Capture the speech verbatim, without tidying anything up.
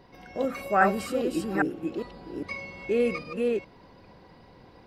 और ख्वाहिशें